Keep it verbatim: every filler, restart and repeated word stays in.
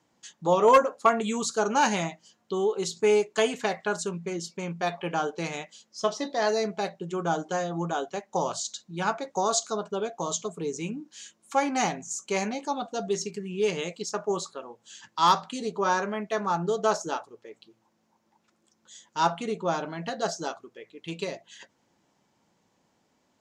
Borrowed fund use करना है तो इस पे कई फैक्टर्स इस पे इम्पैक्ट डालते हैं। सबसे पहला इम्पैक्ट जो डालता है वो डालता है कॉस्ट। यहाँ पे कॉस्ट का मतलब है कॉस्ट ऑफ रेजिंग फाइनेंस। कहने का मतलब बेसिकली ये है कि सपोज करो आपकी रिक्वायरमेंट है मान लो दस लाख रुपए की, आपकी रिक्वायरमेंट है दस लाख रुपए की, ठीक है।